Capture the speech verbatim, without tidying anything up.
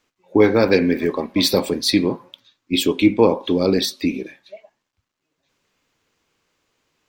Juega de mediocampista ofensivo y su equipo actual es Tigre.